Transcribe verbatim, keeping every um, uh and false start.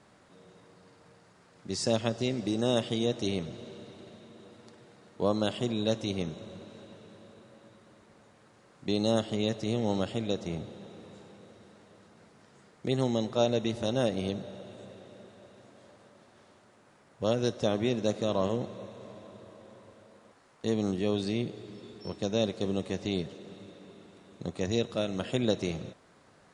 بساحتهم بناحيتهم ومحلتهم بناحيتهم ومحلتهم. منهم من قال بفنائهم، وهذا التعبير ذكره ابن الجوزي وكذلك ابن كثير. ابن كثير قال محلتهم،